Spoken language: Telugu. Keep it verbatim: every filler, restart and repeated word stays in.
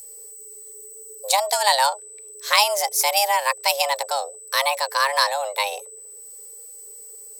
జంతువులలో హైన్స్ శరీర రక్తహీనతకు అనేక కారణాలు ఉంటాయి.